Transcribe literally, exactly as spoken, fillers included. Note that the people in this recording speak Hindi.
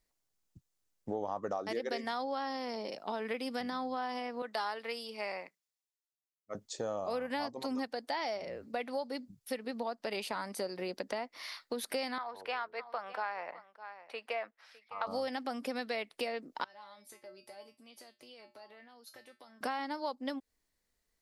वो वहां पे डाल दिया अरे बना करेगी। हुआ है, ऑलरेडी बना हुआ है, वो डाल रही है। अच्छा। और ना हाँ तो मतलब। तुम्हें पता है, बट वो भी फिर भी बहुत परेशान चल रही है, पता है। उसके ना उसके यहाँ पे एक पंखा है, ठीक है। अब वो हाँ। है ना पंखे में बैठ के आराम से कविताएं लिखनी चाहती है, पर है ना उसका जो पंखा है ना वो अपने